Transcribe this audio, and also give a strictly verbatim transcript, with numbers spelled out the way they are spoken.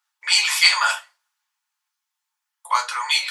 mil gemas, cuatro mil